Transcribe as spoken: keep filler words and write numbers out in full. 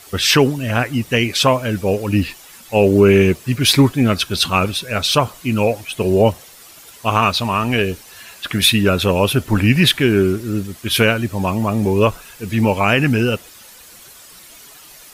situation er i dag så alvorlig, og øh, de beslutninger, der skal træffes, er så enormt store, og har så mange, skal vi sige, altså også politiske øh, besværlige på mange, mange måder. Vi må regne med, at